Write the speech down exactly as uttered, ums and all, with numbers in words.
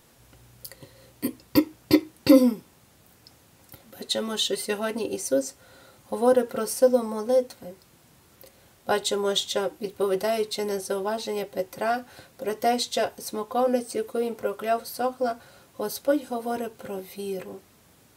Бачимо, що сьогодні Ісус говорить про силу молитви. Бачимо, що, відповідаючи на зауваження Петра про те, що смоковницю, яку він прокляв, всохла, Господь говорить про віру.